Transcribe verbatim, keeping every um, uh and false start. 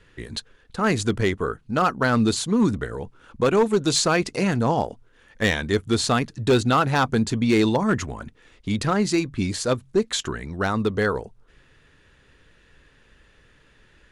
ties the paper not round the smooth barrel, but over the sight and all. And if the sight does not happen to be a large one, he ties a piece of thick string round the barrel.